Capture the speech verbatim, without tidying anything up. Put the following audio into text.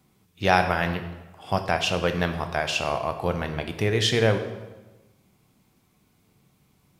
járvány hatása vagy nem hatása a kormány megítélésére.